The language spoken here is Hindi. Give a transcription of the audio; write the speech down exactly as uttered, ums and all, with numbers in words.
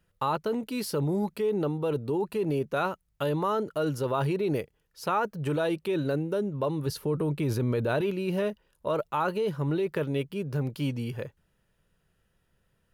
आतंकी समूह के नंबर दो के नेता अयमान अल ज़वाहिरी ने सात जुलाई के लंदन बम विस्फोटों की ज़िम्मेदारी ली है और आगे हमले करने की धमकी दी है।